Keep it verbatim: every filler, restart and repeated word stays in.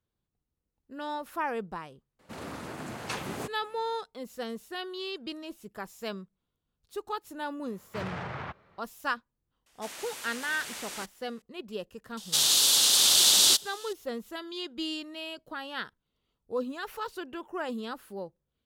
no farebae. Tena mu nsensem yi bi ne sikasɛm, tukɔtena mu nsɛm, ɔsa, ɔko anaa ntɔkwasɛm ne deɛ keka ho. Tena mu nsensem yi bi ne kwan a ohia fa so do kora ahiafoɔ